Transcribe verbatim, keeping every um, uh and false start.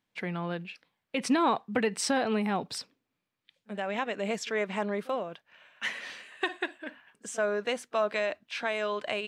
true knowledge. It's not, but it certainly helps. And there we have it, the history of Henry Ford. So this boggart trailed a